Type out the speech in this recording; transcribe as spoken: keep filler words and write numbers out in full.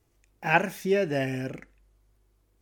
Ar Fiader